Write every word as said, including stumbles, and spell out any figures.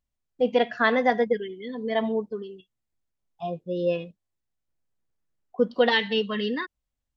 नहीं, तेरा खाना ज्यादा जरूरी है ना, मेरा मूड थोड़ी नहीं ऐसे ही है। खुद को डांट नहीं पड़ी ना।